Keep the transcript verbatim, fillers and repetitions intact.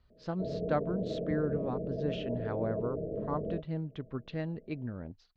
Some stubborn spirit of opposition, however, prompted him to pretend ignorance.